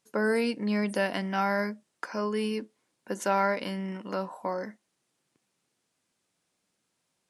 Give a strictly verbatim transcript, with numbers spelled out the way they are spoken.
Buried near the Anarkali Bazaar in Lahore.